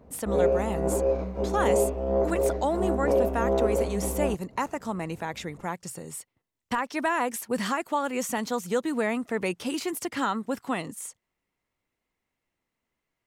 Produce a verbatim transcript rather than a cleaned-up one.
similar brands. Plus, Quince only works with factories that use safe and ethical manufacturing practices. Pack your bags with high-quality essentials you'll be wearing for vacations to come with Quince.